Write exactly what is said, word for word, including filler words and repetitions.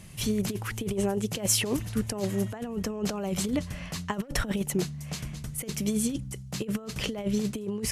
puis d'écouter les indications tout en vous baladant dans la ville à votre rythme. Cette visite évoque la vie des mousquetaires